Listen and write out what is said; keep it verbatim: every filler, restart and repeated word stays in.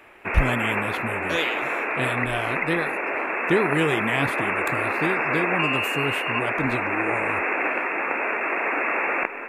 plenty in this movie. And uh, they're they're really nasty because they're, they're one of the first weapons of war